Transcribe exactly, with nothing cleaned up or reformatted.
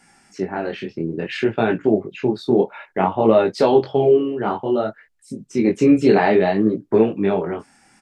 其他的事情，你的吃饭住住宿，然后了交通，然后了这这个经济来源，你不用没有任何